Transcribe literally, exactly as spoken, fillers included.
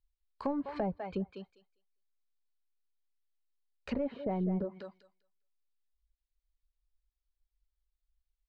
confetti, crescendo,